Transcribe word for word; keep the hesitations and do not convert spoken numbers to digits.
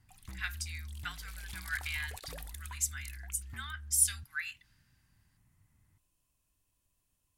have to belt open the door and release my innards. Not so great.